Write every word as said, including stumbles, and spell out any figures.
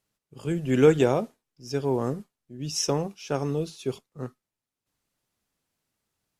Rue du Loyat, zéro un, huit cents Charnoz-sur-Ain